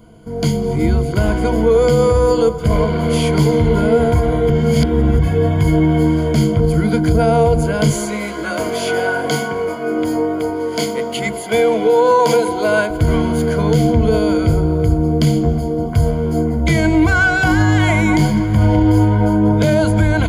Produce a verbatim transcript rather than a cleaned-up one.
Feels like the world upon my shoulder. Through the clouds I see love shine. It keeps me warm as life grows colder. In my life there's been